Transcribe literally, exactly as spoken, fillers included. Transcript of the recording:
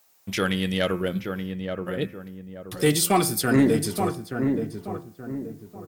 Journey in the Outer Rim. Journey in the Outer Rim. Journey in the Outer Rim. They just want us to turn it. They just want us to turn it. They just want us to turn it. They just want us to turn it.